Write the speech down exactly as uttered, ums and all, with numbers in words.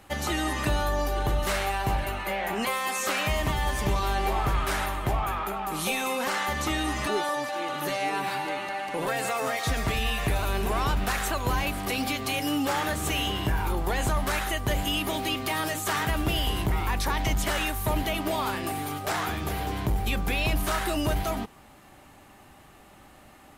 Resurrection begun, brought back to life things you didn't wanna see. You resurrected the evil deep down inside of me. I tried to tell you from day one, you've been fucking with the